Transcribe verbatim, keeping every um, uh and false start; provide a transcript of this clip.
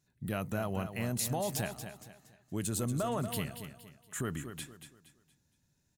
Got that one. And Small Town, which is a Mellencamp tribute.